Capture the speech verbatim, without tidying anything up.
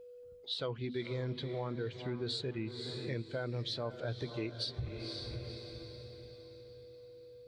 So he began to wander through the city and found himself at the gates.